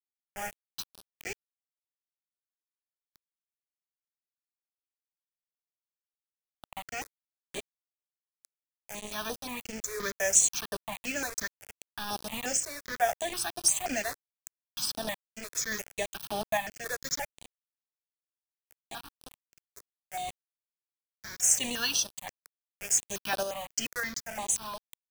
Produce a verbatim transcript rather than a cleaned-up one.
And the other thing we can do with this triple healing technique, uh, we're going to stay for about thirty seconds to a minute. Just going to make sure that you get the full benefit of the technique. Uh, stimulation technique. Basically get a little deeper into the muscle,